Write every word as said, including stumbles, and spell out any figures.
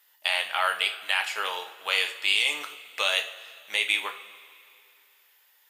and our na- natural way of being, but maybe we're